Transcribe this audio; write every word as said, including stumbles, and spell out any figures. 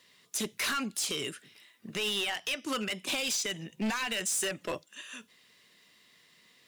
to come to. The uh, implementation, not as simple.